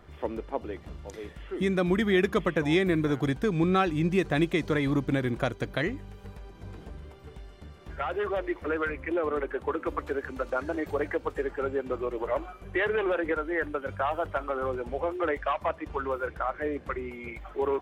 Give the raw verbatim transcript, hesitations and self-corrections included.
இந்த முடிவு எடுக்கப்பட்டது ஏன் என்பது குறித்து முன்னாள் இந்திய தணிக்கை துறை உறுப்பினரின் கருத்துக்கள். ராஜீவ்காந்தி கொலை வழக்கில் அவர்களுக்கு கொடுக்கப்பட்டிருக்கின்ற தண்டனை குறைக்கப்பட்டிருக்கிறது என்பது ஒரு புறம், தேர்தல் வருகிறது என்பதற்காக தங்களுடைய முகங்களை காப்பாற்றிக் கொள்வதற்காக இப்படி ஒரு